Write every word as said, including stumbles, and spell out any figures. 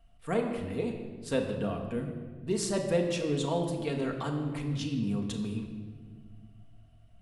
"Frankly," said the doctor, "this adventure is altogether uncongenial to me."